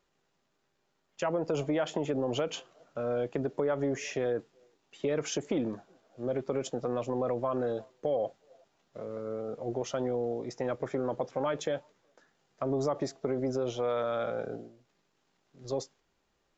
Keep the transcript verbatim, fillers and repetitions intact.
Chciałbym też wyjaśnić jedną rzecz. Kiedy pojawił się pierwszy film merytoryczny, ten nasz numerowany po ogłoszeniu istnienia profilu na Patronite, tam był zapis, który widzę, że